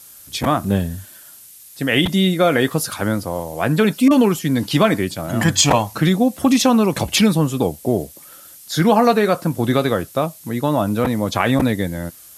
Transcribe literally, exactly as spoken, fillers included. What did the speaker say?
지만 네. 지금 에이디가 레이커스 가면서 완전히 뛰어놀 수 있는 기반이 돼 있잖아요. 그렇죠. 그리고 포지션으로 겹치는 선수도 없고 드루 할러데이 같은 보디가드가 있다. 뭐 이건 완전히 뭐 자이언에게는